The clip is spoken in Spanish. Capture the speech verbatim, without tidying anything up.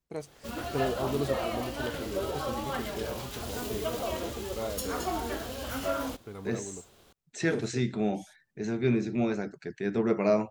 Tras, pero a uno le sorprende mucho la comida. Pues te digo que hay muchas personas que dicen que la temporada se enamora a uno. Es cierto, sí, como eso que uno dice como exacto, que tiene todo preparado.